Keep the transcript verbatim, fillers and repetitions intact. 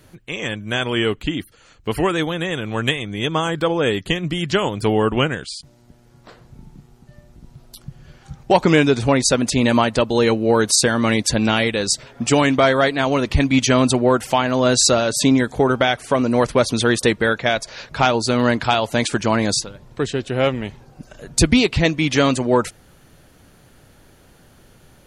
and Natalie O'Keefe before they went in and were named the M I A A Ken B. Jones Award winners. Welcome into the twenty seventeen M I A A Awards ceremony tonight, as I'm joined by right now one of the Ken B. Jones Award finalists, uh, senior quarterback from the Northwest Missouri State Bearcats, Kyle Zimmerman. Kyle, thanks for joining us today. Appreciate you having me. To be a Ken B. Jones Award